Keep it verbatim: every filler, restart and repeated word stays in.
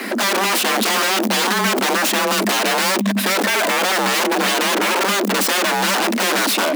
કારના શૌચાલય પાણીના પ્રદૂષણને કારણે ફેકલ ઓરલ માર્ગ દ્વારા રોગના પ્રસારણને અટકાવે છે.